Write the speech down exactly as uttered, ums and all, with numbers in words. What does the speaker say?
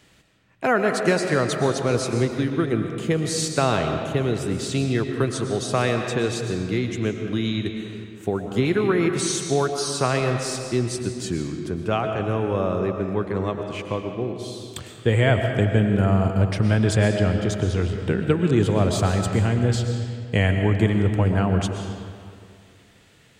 And our next guest here on Sports Medicine Weekly, we bring in Kim Stein. Kim is the Senior Principal Scientist, Engagement Lead for Gatorade Sports Science Institute. And Doc, I know uh, they've been working a lot with the Chicago Bulls. They have. They've been uh, a tremendous adjunct just because there's there, there really is a lot of science behind this. And we're getting to the point now where it's